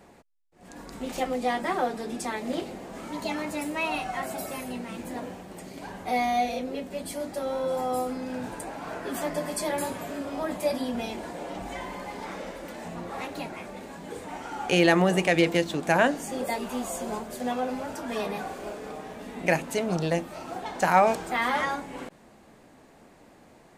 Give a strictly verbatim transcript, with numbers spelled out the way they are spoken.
Mi chiamo Giada, ho dodici anni. Mi chiamo Gemma e ho sette anni e mezzo. Eh, mi è piaciuto um, il fatto che c'erano molte rime. Anche a me. E la musica vi è piaciuta? Sì, tantissimo. Suonavano molto bene. Grazie mille. Ciao. Ciao.